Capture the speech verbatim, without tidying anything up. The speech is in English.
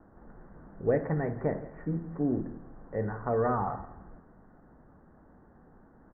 Where can I get cheap food in Harare?